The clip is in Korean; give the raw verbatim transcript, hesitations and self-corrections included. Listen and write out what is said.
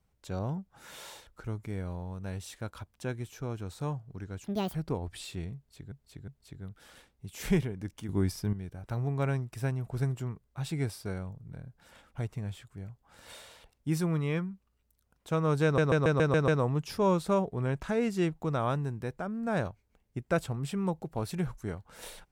죠? 그러게요. 날씨가 갑자기 추워져서 우리가 준비해도 없이 지금 지금 지금 이 추위를 느끼고 있습니다. 당분간은 기사님 고생 좀 하시겠어요. 네, 화이팅 하시고요. 이승우님, 전 어제 너무 추워서 오늘 타이즈 입고 나왔는데 땀나요. 이따 점심 먹고 벗으려고요.